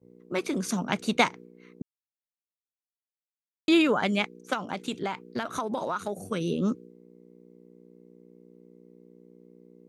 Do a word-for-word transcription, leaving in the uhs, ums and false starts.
ไม่ถึงสองอาทิตย์อะที่อยู่อันเนี้ยสองอาทิตย์แล้วแล้วเขาบอกว่าเขาเคว้ง